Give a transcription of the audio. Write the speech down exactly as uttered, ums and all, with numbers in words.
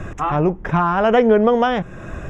หาลูกค้าแล้วได้เงินบ้างไหม